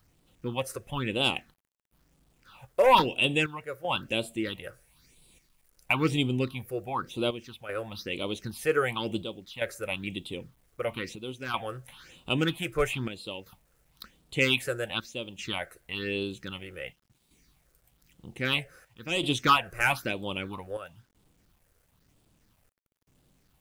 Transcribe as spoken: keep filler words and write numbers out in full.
But what's the point of that? Oh, and then rook f one. That's the idea. I wasn't even looking full board, so that was just my own mistake. I was considering all the double checks that I needed to. But okay, so there's that one. I'm going to keep pushing myself. Takes, and then f seven check is going to be made. Okay? If I had just gotten past that one, I would have won.